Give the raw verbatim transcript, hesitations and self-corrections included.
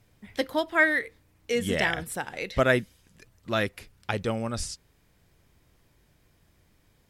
The cool part is yeah, a downside. But I, like, I don't want to... St-